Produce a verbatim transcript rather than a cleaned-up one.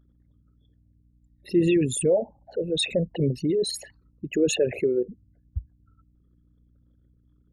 Tizi Uzzu, tafaska n tmedyazt yettwasrekben.